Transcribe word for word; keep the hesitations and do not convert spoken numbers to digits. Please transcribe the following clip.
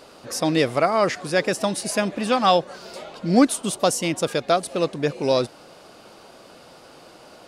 que são nevrálgicos, é a questão do sistema prisional. Muitos dos pacientes afetados pela tuberculose